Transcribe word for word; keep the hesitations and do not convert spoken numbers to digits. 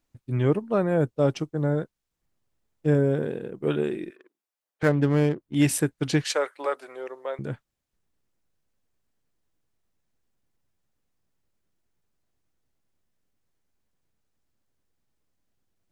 Dinliyorum da hani evet daha çok hani e, böyle kendimi iyi hissettirecek şarkılar dinliyorum ben de.